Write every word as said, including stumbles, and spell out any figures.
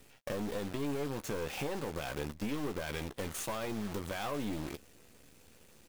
And and being able to handle that and deal with that and, and find the value